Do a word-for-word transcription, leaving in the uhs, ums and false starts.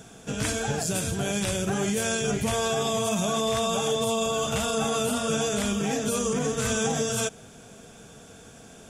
زخم روی پاها